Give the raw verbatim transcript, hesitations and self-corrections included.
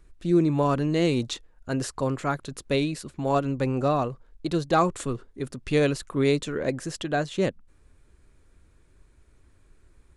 puny modern age, and this contracted space of modern Bengal, it was doubtful if the peerless creator existed as yet.